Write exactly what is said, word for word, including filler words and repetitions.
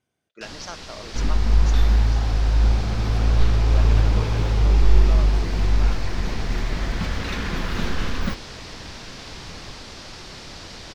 Kyllä ne saattaa olla se mahdollista.